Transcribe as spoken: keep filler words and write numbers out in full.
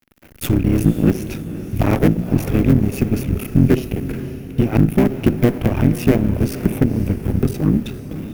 Zu lesen ist: Warum ist regelmäßiges Lüften wichtig? Die Antwort gibt Doktor Hans-Jörn Buske vom Umweltbundesamt.